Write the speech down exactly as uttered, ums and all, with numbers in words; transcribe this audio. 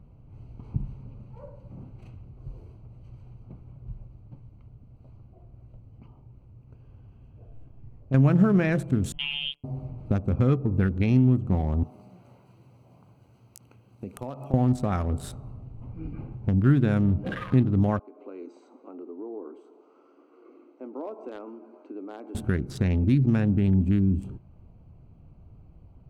And when her masters saw that the hope of their gain was gone, they caught Paul and Silas and drew them into the marketplace under the rowers, and brought them to the magistrates, saying, These men, being Jews,